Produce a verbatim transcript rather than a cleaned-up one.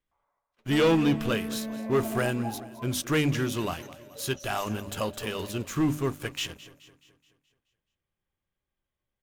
The only place where friends and strangers alike sit down and tell tales in truth or fiction.